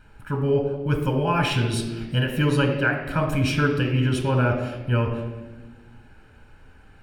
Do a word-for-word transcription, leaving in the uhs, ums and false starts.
comfortable with the washes, and it feels like that comfy shirt that you just want to, you know,